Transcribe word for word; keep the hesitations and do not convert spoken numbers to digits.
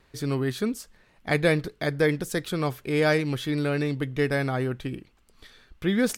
innovations at the, at the intersection of A I, machine learning, big data, and IoT. Previously,